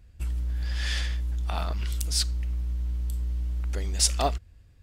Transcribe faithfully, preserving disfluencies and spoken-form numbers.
Um, let's bring this up.